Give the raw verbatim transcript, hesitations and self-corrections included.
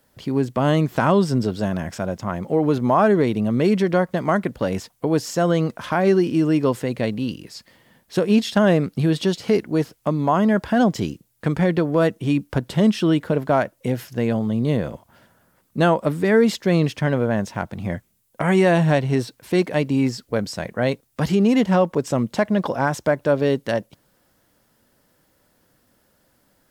He was buying thousands of Xanax at a time, or was moderating a major darknet marketplace, or was selling highly illegal fake I Ds. So each time, he was just hit with a minor penalty compared to what he potentially could have got if they only knew. Now, a very strange turn of events happened here. Arya had his fake I Ds website, right? But he needed help with some technical aspect of it that